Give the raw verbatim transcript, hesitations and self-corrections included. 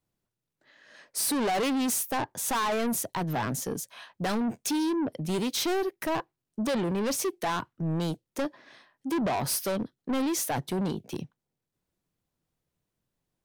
sulla rivista Science Advances da un team di ricerca dell'Università M I T di Boston negli Stati Uniti.